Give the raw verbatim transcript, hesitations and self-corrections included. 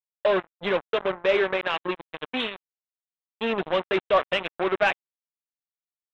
or, you know, someone may or may not believe it's going to be, teams, once they start paying a quarterback,